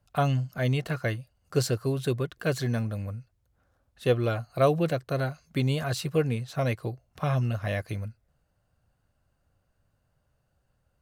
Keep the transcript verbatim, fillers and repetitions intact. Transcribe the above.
आं आइनि थाखाय गोसोखौ जोबोद गाज्रि नांदोंमोन, जेब्ला रावबो डाक्टारा बिनि आसिफोरनि सानायखौ फाहामनो हायाखैमोन।